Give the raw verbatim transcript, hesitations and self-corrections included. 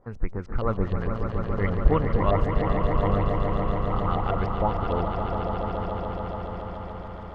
because television is very important to us, uh, responsible